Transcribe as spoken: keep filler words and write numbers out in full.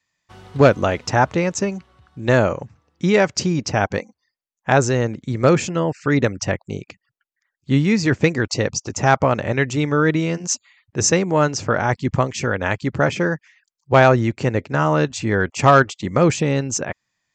What, like tap dancing? No. E F T tapping, as in emotional freedom technique. You use your fingertips to tap on energy meridians, the same ones for acupuncture and acupressure, while you can acknowledge your charged emotions,